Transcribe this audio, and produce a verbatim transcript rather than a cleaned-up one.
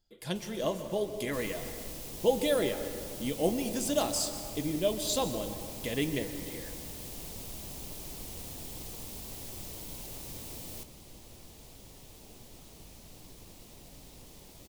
Country of Bulgaria. Bulgaria, you only visit us if you know someone getting married here.